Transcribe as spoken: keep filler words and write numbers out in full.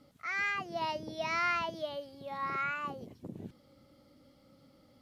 Ai, ai, ai, ai, ai.